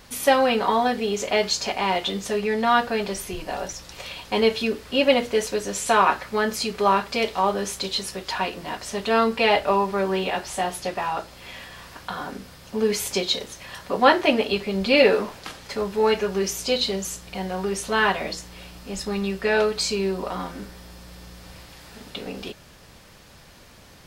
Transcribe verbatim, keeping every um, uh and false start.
sewing all of these edge to edge, and so you're not going to see those. And if you, even if this was a sock, once you blocked it, all those stitches would tighten up. So don't get overly obsessed about um, loose stitches. But one thing that you can do to avoid the loose stitches and the loose ladders is when you go to um, doing deep.